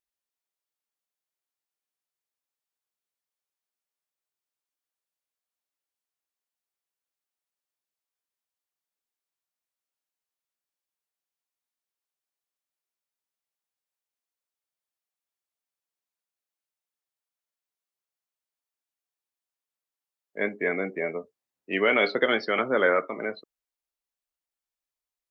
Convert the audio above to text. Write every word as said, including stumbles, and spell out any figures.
Entiendo, entiendo. Y bueno, eso que mencionas de la edad también es